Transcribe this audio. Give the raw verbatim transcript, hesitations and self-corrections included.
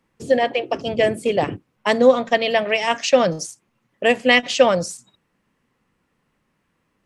gusto nating pakinggan sila. Ano ang kanilang reactions, reflections,